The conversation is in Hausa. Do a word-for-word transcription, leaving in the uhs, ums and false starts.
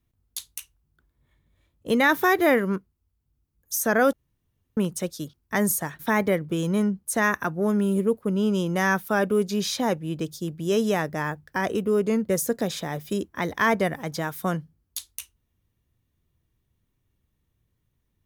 Ina fadar sarautar Abomey take? Amsa: Fadar Benin ta Abomey rukuni ne na fadoji sha biyu da ke biyayya ga ƙa'idodin da suka shafi al'adar Ajafon.